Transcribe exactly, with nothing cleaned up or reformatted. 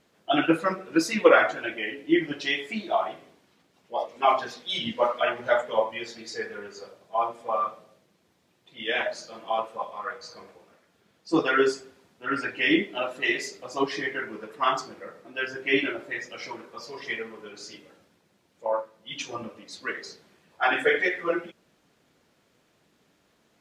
and a different receiver action again, e to the j phi I, well, not just e, but I would have to obviously say there is a alpha tx and alpha rx component. So there is there is a gain and a phase associated with the transmitter, and there's a gain and a phase associated with the receiver for each one of these rays. And if I take twenty